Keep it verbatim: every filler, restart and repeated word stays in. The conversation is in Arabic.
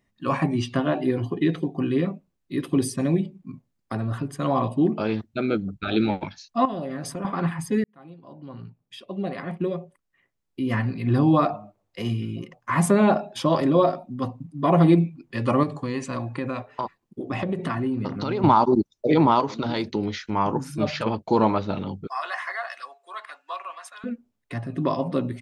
الواحد يشتغل، يدخل, يدخل كلية، يدخل الثانوي. بعد ما دخلت ثانوي على طول، اه يهتم بتعليمه احسن. اه يعني الصراحة أنا حسيت التعليم أضمن، مش أضمن يعني، عارف اللي هو، يعني اللي هو إيه، حاسس إن أنا شا اللي هو بط- بعرف أجيب درجات كويسة وكده، اه وبحب التعليم يعني طريق عموما. معروف، طريق معروف نهايته، مش معروف، مش بالظبط. شبه الكورة مثلا او كده. وأقول لك حاجة، لو الكورة كانت بره مثلا كانت هتبقى أفضل